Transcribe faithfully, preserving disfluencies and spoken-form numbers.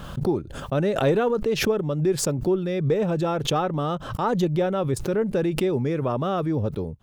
સંકુલ અને ઐરાવતેશ્વર મંદિર સંકુલને બે હજાર ચારમાં આ જગ્યાના વિસ્તરણ તરીકે ઉમેરવામાં આવ્યું હતું.